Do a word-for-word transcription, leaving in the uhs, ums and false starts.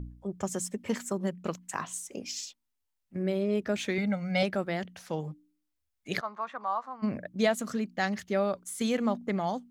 und dass es wirklich so ein Prozess ist. Mega schön und mega wertvoll. Ich habe fast am Anfang wie so ein bisschen gedacht, ja, sehr mathematisch.